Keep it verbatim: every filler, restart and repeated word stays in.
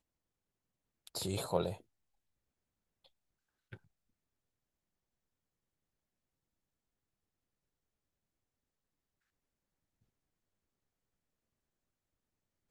Sí, híjole.